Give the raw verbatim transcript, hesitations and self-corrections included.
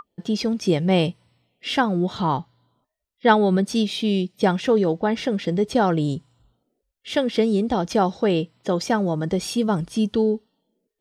弟兄姐妹，上午好，让我们继续讲授有关圣神的教理。圣神引导教会走向我们的希望基督，